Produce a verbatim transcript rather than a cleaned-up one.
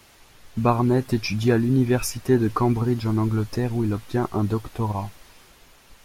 Barnett étudie à l'université de Cambridge en Angleterre où il obtient un doctorat.